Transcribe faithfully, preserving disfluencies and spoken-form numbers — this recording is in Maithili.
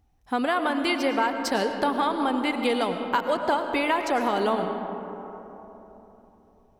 हमरा मंदिर जेबाक छल तऽ हम मंदिर गेलहुँ आ ओतऽ पेड़ा चढ़ौलहुँ।